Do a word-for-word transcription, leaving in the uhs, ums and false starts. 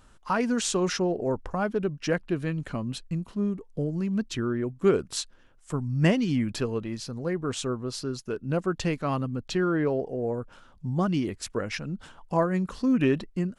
Either social or private objective incomes include only material goods. For many utilities and labor services that never take on a material or money expression are included in